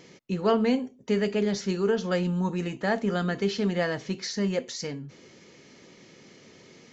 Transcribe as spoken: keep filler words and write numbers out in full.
Igualment, té d'aquelles figures la immobilitat i la mateixa mirada fixa i absent.